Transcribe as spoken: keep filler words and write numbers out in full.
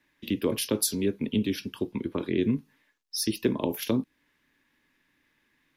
die dort stationierten indischen Truppen überreden, sich dem Aufstand